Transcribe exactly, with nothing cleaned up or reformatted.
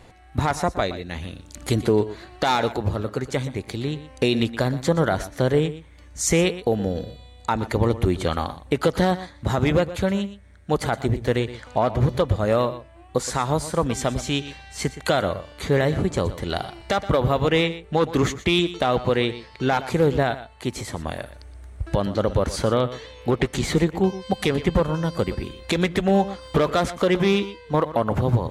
ଭାଷା ପାଇଲି ନାହିଁ। କିନ୍ତୁ ତା ଆଡ଼କୁ ଭଲ କରି ଚାହିଁ ଦେଖିଲି ଏଇ ନିକାଞ୍ଚନ ରାସ୍ତାରେ ସେ ଓ ମୁଁ, ଆମେ କେବଳ ଦୁଇ ଜଣ। ଏକଥା ଭାବିବା କ୍ଷଣି ମୋ ଛାତି ଭିତରେ ଅଦ୍ଭୁତ ଭୟ ଓ ସାହସର ମିଶାମିଶି ଚିତ୍କାର ଖେଳାଇ ହୋଇ ଯାଉଥିଲା। ତା ପ୍ରଭାବରେ ମୋ ଦୃଷ୍ଟି ତା ଉପରେ ଲାଖି ରହିଲା କିଛି ସମୟ। ପନ୍ଦର ବର୍ଷର ଗୋଟେ କିଶୋରୀକୁ ମୁଁ କେମିତି ବର୍ଣ୍ଣନା କରିବି, କେମିତି ମୁଁ ପ୍ରକାଶ କରିବି ମୋର ଅନୁଭବ?